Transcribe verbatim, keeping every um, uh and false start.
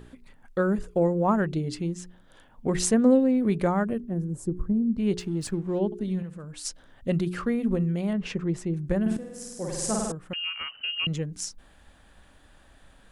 earth, or water deities, were similarly regarded as the supreme deities who ruled the universe and decreed when man should receive benefits or suffer from vengeance.